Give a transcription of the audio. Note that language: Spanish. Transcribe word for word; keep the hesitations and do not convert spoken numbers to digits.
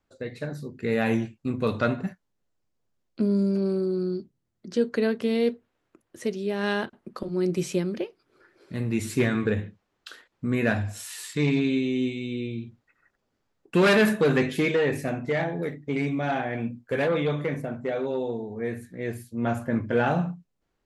fechas o qué hay importante? Mm, yo creo que sería como en diciembre. En diciembre. Mira, si tú eres pues de Chile, de Santiago, el clima, en- creo yo que en Santiago es, es más templado.